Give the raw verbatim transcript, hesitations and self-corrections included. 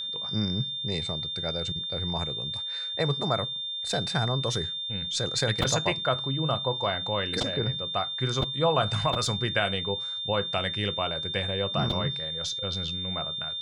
Mm, niin, se on totta kai täysin, täysin mahdotonta. Ei, mutta numerot, sen, sehän on tosi mm. sel, selkeä jos tapa. Jos sä tikkaat, kun juna koko ajan koillisee, kyllä, kyllä. niin tota, kyllä sun, jollain tavalla sun pitää niinku voittaa ne kilpailijat ja tehdä jotain mm. oikein, jos, jos ne sun numerot näyttää.